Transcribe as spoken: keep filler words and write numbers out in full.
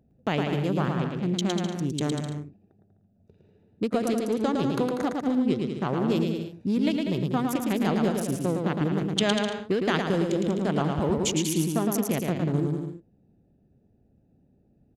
幣嘅話係鏗鏘自盡。美國政府多名高級官員否認以匿名方式喺紐約時報發表文章，表達對總統特朗普處事方式嘅不滿。